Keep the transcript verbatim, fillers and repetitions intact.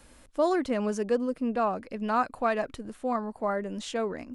Fullerton was a good-looking dog, if not quite up to the form required in the show ring.